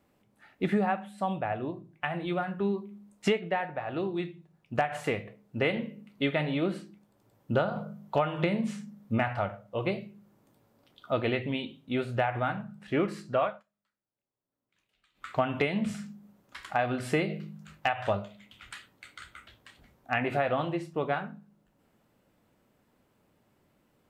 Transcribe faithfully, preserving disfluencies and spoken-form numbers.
If you have some value and you want to check that value with that set, then you can use the contains method. Okay. Okay, let me use that one. Fruits dot contains, I will say apple, and if I run this program,